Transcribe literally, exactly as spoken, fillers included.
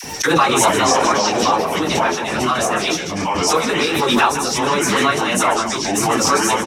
Driven by these signals, the large signal block of human interaction and autonomous navigation. So we've been waiting for the thousands of humanoids in inline lands are unreached. This is one of the first